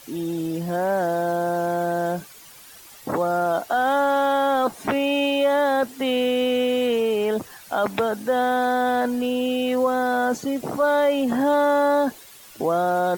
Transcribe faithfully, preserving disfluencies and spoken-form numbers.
فيها وعافية الأبدان وصفيها